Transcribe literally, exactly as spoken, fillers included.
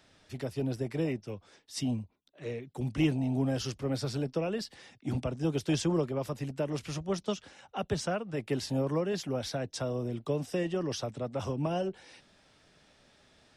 calificaciones de crédito sin eh, cumplir ninguna de sus promesas electorales, y un partido que estoy seguro que va a facilitar los presupuestos, a pesar de que el señor Lores los ha echado del concello, los ha tratado mal.